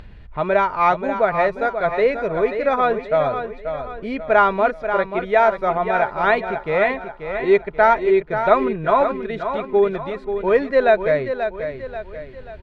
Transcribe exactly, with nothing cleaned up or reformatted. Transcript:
हमरा आगू बढ़ै से कतेक रोक रहल छल। ई परामर्श प्रक्रिया से हमर आँखि के एकटा एकदम नव दृष्टिकोण दिस खोलि देलक।